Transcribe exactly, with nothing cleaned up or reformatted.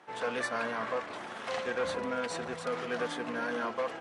चालीस आए यहाँ पर लीडरशिप में, सिद्दीक साहब की लीडरशिप में आए यहाँ पर।